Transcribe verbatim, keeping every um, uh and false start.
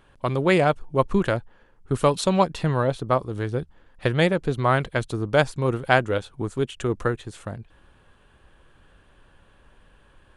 On the way up, Wapoota, who felt somewhat timorous about the visit, had made up his mind as to the best mode of address with which to approach his friend.